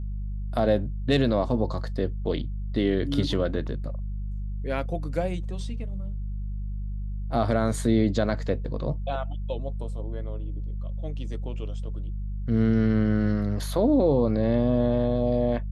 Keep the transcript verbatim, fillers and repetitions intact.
あれ出るのはほぼ確定っぽいっていう記事は出てた。うん、いや国外行ってほしいけどな。あ、フランスじゃなくてってこと？いや、もっともっとそう上のリーグというか、今季絶好調だし特に。うーん、そうね。